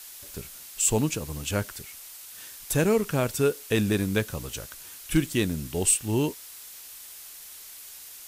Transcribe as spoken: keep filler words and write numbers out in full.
sonuç alınacaktır. Terör kartı ellerinde kalacak. Türkiye'nin dostluğu